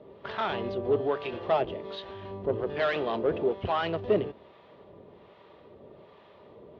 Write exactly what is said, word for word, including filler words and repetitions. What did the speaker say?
kinds of woodworking projects, from preparing lumber to applying a finish.